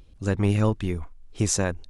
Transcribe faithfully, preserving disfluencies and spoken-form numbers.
"Let me help you," he said.